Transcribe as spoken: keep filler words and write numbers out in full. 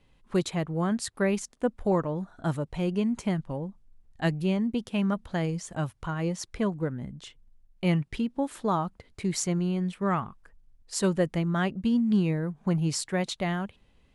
which had once graced the portal of a pagan temple, again became a place of pious pilgrimage, and people flocked to Simeon's rock, so that they might be near when he stretched out